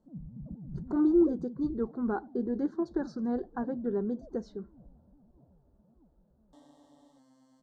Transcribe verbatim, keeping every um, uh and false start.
Il combine des techniques de combat et de défense personnelle avec de la méditation.